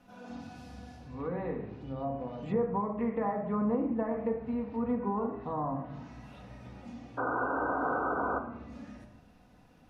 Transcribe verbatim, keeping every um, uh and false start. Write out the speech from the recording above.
ये body type जो नहीं लाइट लगती है पूरी गोल। हाँ